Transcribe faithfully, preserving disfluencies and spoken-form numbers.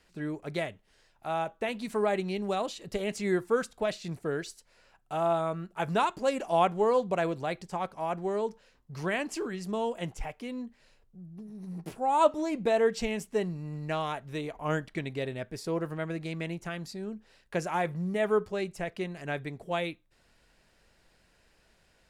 through again. Uh, thank you for writing in, Welsh. To answer your first question first, um, I've not played Oddworld, but I would like to talk Oddworld. Gran Turismo and Tekken, probably better chance than not they aren't going to get an episode of Remember the Game anytime soon, because I've never played Tekken, and I've been quite